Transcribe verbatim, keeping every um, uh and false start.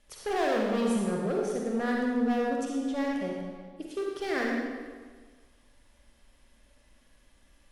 It's very reasonable, said the man in the velveteen jacket. If you can.